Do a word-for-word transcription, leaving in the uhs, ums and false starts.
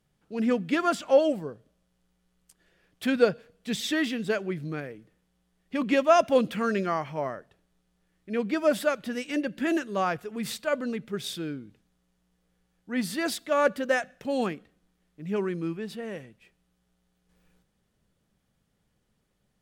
when He'll give us over to the decisions that we've made. He'll give up on turning our heart. And He'll give us up to the independent life that we've stubbornly pursued. Resist God to that point, and He'll remove His hedge.